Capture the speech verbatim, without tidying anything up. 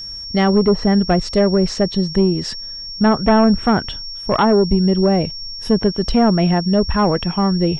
Now we descend by stairways such as these. Mount thou in front, for I will be midway, so that the tail may have no power to harm thee.